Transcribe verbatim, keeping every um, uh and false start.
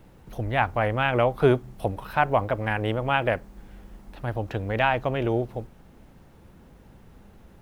ผมอยากไปมากแล้วคือผมคาดหวังกับงานนี้มากๆแต่ทำไมผมถึงไม่ได้ก็ไม่รู้ผม